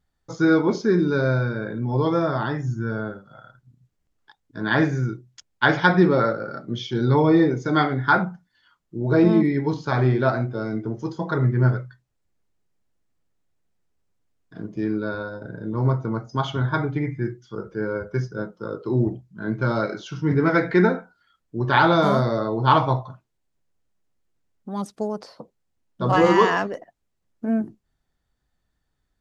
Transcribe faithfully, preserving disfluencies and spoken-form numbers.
بس بص ال- الموضوع ده عايز، يعني عايز عايز حد يبقى مش اللي هو ايه سامع من حد وجاي امم. يبص عليه. لا، انت انت المفروض تفكر من دماغك. يعني انت ال- اللي هو ما ت- ما تسمعش من حد وتيجي تت- ت- تسأل ت- تقول. يعني انت شوف من دماغك كده وتعالى اه، وتعالى فكر. مظبوط. طب ب... ب... ب... مم.